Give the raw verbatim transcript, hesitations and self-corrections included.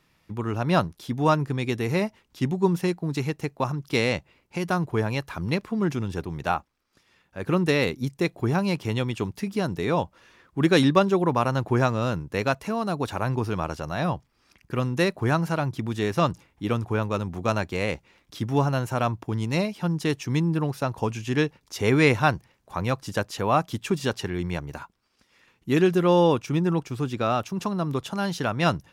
기부를 하면 기부한 금액에 대해 기부금 세액공제 혜택과 함께 해당 고향에 답례품을 주는 제도입니다. 그런데 이때 고향의 개념이 좀 특이한데요. 우리가 일반적으로 말하는 고향은 내가 태어나고 자란 곳을 말하잖아요. 그런데 고향사랑 기부제에선 이런 고향과는 무관하게 기부하는 사람 본인의 현재 주민등록상 거주지를 제외한 광역지자체와 기초지자체를 의미합니다. 예를 들어 주민등록 주소지가 충청남도 천안시라면